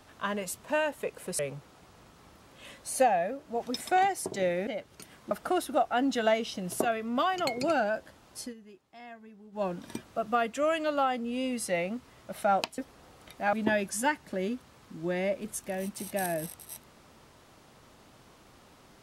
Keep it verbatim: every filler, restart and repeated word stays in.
and it's perfect for spring. So what we first do, of course we've got undulations, so it might not work to the area we want, but by drawing a line using a felt tip, now we know exactly where it's going to go.